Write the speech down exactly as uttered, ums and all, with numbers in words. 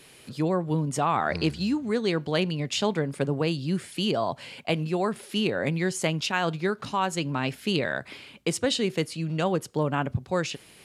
your wounds are. Mm. If you really are blaming your children for the way you feel and your fear, and you're saying, child, you're causing my fear, especially if it's, you know, it's blown out of proportion.